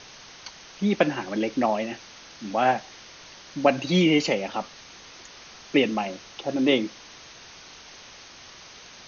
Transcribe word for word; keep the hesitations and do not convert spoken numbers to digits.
ที่ปัญหามันเล็กน้อยนะผมว่าวันที่เฉยๆครับเปลี่ยนใหม่แค่นั้นเอง